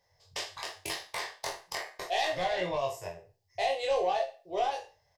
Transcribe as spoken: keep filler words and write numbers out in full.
And, Very and, well said. And you know what? We're at